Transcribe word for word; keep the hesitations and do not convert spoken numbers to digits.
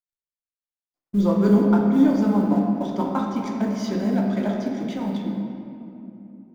Nous en venons à plusieurs amendements portant article additionnel après l'article quarante-huit.